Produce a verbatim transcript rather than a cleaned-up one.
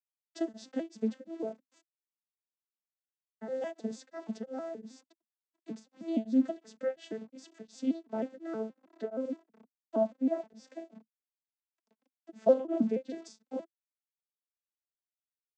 to the space between worlds. Our letters capitalized. Its musical expression is preceded by the note do of the upper scale. The following digits